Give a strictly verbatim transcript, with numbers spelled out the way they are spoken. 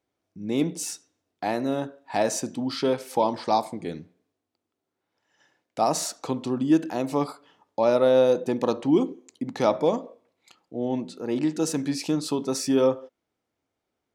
Nehmt eine heiße Dusche vorm Schlafengehen. Das kontrolliert einfach eure Temperatur im Körper und regelt das ein bisschen so, dass ihr